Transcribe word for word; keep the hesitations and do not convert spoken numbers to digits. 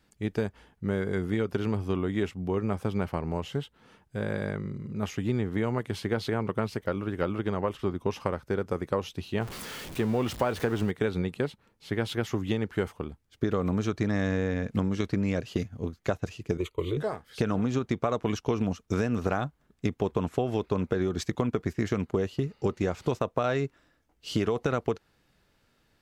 είτε με δύο-τρεις μεθοδολογίες που μπορεί να θες να εφαρμόσεις, ε, να σου γίνει βίωμα και σιγά σιγά να το κάνεις και καλύτερο και καλύτερο και να βάλεις το δικό σου χαρακτήρα, τα δικά σου στοιχεία. Και μόλις πάρεις κάποιες μικρές νίκες, σιγά σιγά σου βγαίνει πιο εύκολα. Σπύρο, νομίζω ότι είναι, νομίζω ότι είναι η αρχή. Κάθε αρχή και δύσκολη. Φυσικά, φυσικά. Και νομίζω ότι πάρα πολλοί κόσμος δεν δρά υπό τον φόβο των περιοριστικών πεποιθήσεων που έχει, ότι αυτό θα πάει χειρότερα από